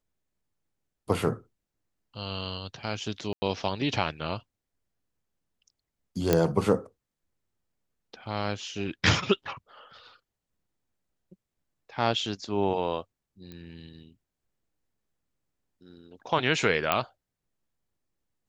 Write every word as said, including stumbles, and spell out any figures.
不是，嗯、他是做房地产的，也不是，他是他是做嗯嗯矿泉水的，